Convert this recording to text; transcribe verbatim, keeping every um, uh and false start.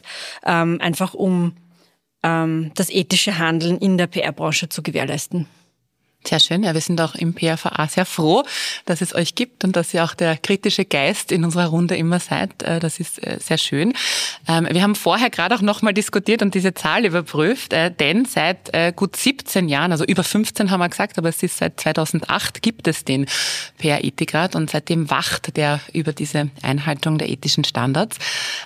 ähm, einfach um ähm, das ethische Handeln in der P R-Branche zu gewährleisten. Sehr schön. Ja, wir sind auch im P R V A sehr froh, dass es euch gibt und dass ihr auch der kritische Geist in unserer Runde immer seid. Das ist sehr schön. Wir haben vorher gerade auch nochmal diskutiert und diese Zahl überprüft, denn seit gut siebzehn Jahren, also über fünfzehn haben wir gesagt, aber es ist seit zweitausendacht gibt es den P R-Ethikrat und seitdem wacht der über diese Einhaltung der ethischen Standards.